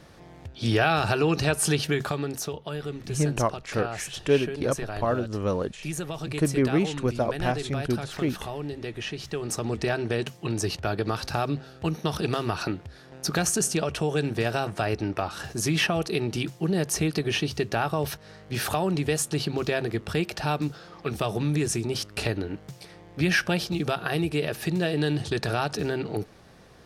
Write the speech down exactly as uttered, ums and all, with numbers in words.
Ja, hallo und herzlich willkommen zu eurem Dissens-Podcast. Schön, dass ihr reinhört. Diese Woche geht es hier darum, wie Männer den Beitrag von Frauen in der Geschichte unserer modernen Welt unsichtbar gemacht haben und noch immer machen. Zu Gast ist die Autorin Vera Weidenbach. Sie schaut in die unerzählte Geschichte darauf, wie Frauen die westliche Moderne geprägt haben und warum wir sie nicht kennen. Wir sprechen über einige ErfinderInnen, LiteratInnen und